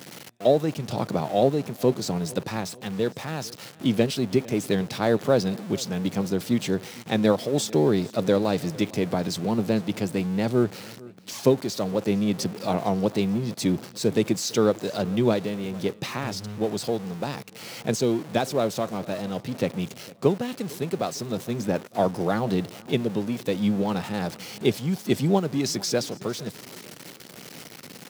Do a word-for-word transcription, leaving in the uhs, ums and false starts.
all they can talk about, all they can focus on is the past, and their past eventually dictates their entire present, which then becomes their future, and their whole story of their life is dictated by this one event because they never focused on what they needed to on what they needed to so that they could stir up the, a new identity and get past what was holding them back. And so that's what I was talking about, that N L P technique. Go back and think about some of the things that are grounded in the belief that you want to have. If you if you want to be a successful person, if